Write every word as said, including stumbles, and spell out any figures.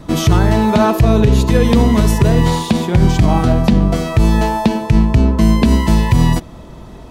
Im Scheinwerferlicht ihr junges Lächeln strahlt.